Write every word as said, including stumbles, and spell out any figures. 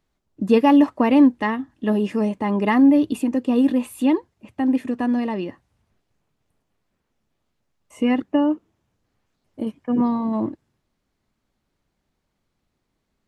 Llegan los cuarenta, los hijos están grandes y siento que ahí recién están disfrutando de la vida, ¿cierto? Es como,